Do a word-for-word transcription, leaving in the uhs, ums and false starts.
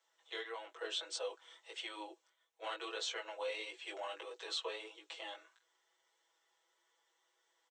You're your own person, so if you want to do it a certain way, if you want to do it this way, you can.